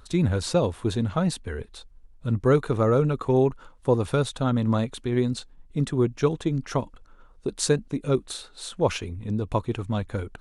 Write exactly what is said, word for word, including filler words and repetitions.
Christine herself was in high spirits, and broke of her own accord, for the first time in my experience, into a jolting trot that sent the oats swashing in the pocket of my coat.